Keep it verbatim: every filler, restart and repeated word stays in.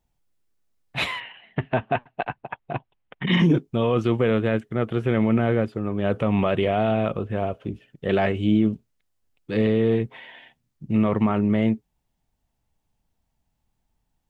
No, súper, o sea, es que nosotros tenemos una gastronomía tan variada, o sea, pues el ají eh, normalmente